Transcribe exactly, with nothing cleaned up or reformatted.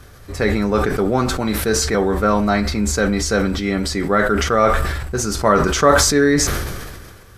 Taking a look at the one twenty-fifth scale Revell nineteen seventy-seven G M C record truck. This is part of the truck series.